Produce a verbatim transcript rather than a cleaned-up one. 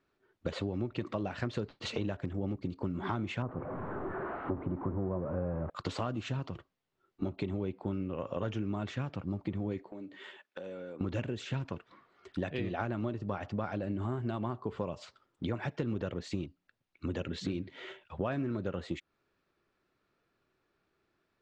بس هو ممكن طلع خمسة وتسعين، لكن هو ممكن يكون محامي شاطر، ممكن يكون هو اقتصادي شاطر، ممكن هو يكون رجل مال شاطر، ممكن هو يكون مدرس شاطر. لكن إيه؟ العالم ما نتباع اتباع على انه هنا ماكو فرص. اليوم حتى المدرسين المدرسين هواية من المدرسين